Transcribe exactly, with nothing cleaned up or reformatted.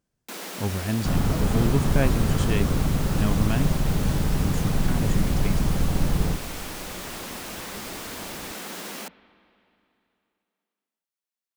Over hen zijn waardevolle lofprijzingen geschreven en over mij een soort aardigheid.